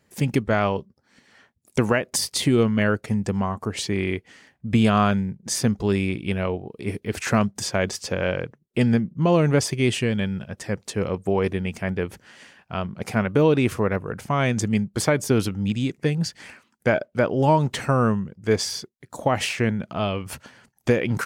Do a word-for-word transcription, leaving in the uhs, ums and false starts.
think about threats to American democracy beyond simply, you know, if, if Trump decides to, in the Mueller investigation and attempt to avoid any kind of um, accountability for whatever it finds. I mean, besides those immediate things, that that long term, this question of the